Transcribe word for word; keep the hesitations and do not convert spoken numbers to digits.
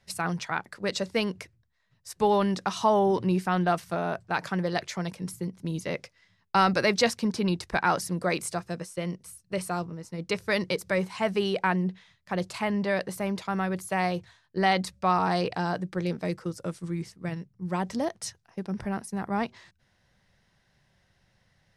soundtrack, which I think spawned a whole newfound love for that kind of electronic and synth music. Um, but they've just continued to put out some great stuff ever since. This album is no different. It's both heavy and kind of tender at the same time, I would say, led by uh, the brilliant vocals of Ruth Ren- Radlett. I hope I'm pronouncing that right.